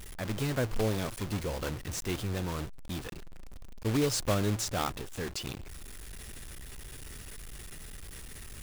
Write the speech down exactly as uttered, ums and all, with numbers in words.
I began by pulling out fifty gulden and staking them on even. The wheel spun and stopped at thirteen.